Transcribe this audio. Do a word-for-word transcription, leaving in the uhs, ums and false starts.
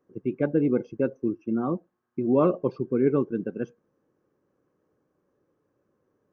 certificat de diversitat funcional igual o superior al trenta-tres per cent.